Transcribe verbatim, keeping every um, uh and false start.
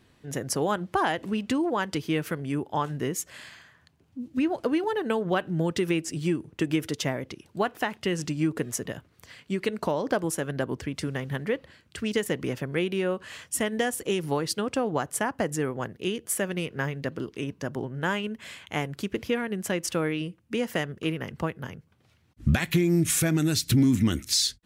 and so on. But we do want to hear from you on this. We, we want to know what motivates you to give to charity. What factors do you consider? You can call seven seven three three two nine zero zero, tweet us at B F M Radio, send us a voice note or WhatsApp at zero one eight, seven eight nine, eight eight nine nine, and keep it here on Inside Story, B F M eighty-nine point nine. Backing feminist movements.